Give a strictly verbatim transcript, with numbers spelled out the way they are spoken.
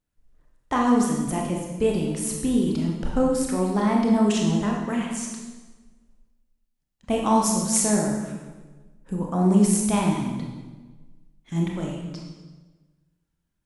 Thousands at his bidding speed and post or land in ocean without rest. They also serve, who only stand and wait.